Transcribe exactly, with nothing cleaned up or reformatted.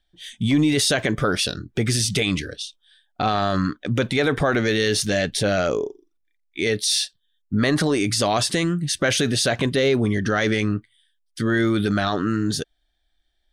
you need a second person because it's dangerous. Um, but the other part of it is that uh, it's mentally exhausting, especially the second day when you're driving through the mountains.